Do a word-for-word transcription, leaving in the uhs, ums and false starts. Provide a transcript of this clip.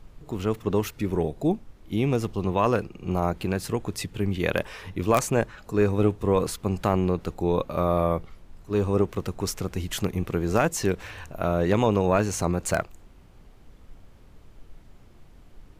Вже впродовж півроку. І ми запланували на кінець року ці прем'єри. І, власне, коли я говорив про спонтанну таку, е, коли я говорив про таку стратегічну імпровізацію, е, я мав на увазі саме це.